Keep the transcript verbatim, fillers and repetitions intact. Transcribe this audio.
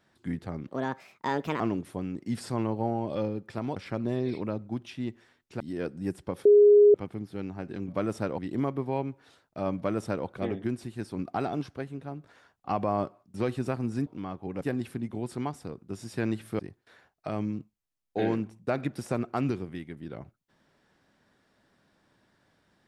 Gütern. Oder, äh, keine Ahnung, von Yves Saint Laurent äh, Klamotten, Chanel oder Gucci, jetzt bei Parfüms werden halt irgendwie, weil es halt auch wie immer beworben, ähm, weil es halt auch gerade mhm. günstig ist und alle ansprechen kann. Aber solche Sachen sind Marke oder ja nicht für die große Masse. Das ist ja nicht für sie. Ähm, mhm. Und da gibt es dann andere Wege wieder.